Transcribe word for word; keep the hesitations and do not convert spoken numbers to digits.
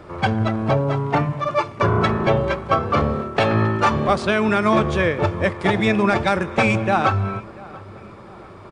Pasé una noche escribiendo una cartita